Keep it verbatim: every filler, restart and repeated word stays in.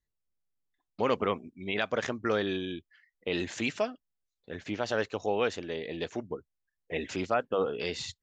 Bueno, pero mira, por ejemplo, el, el FIFA. El FIFA, ¿sabes qué juego es? El de, el de fútbol. El FIFA to- es